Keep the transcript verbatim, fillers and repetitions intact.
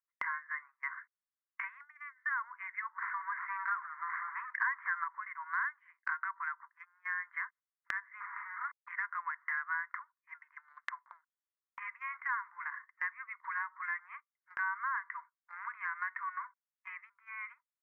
Tanzania eyimirizzaawo ebyobusuubuzi nga obuvubi anti amakolero mangi agakola ku byennyanja gazimbiddwa era gawadde abantu emirimu ntuku. Ebyentambula nabyo bikulaakulanye ng'amaato omuli amatono, ebidyeri